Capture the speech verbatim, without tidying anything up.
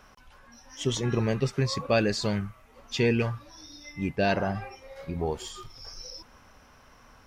Sus instrumentos principales son: chelo, guitarra y voz.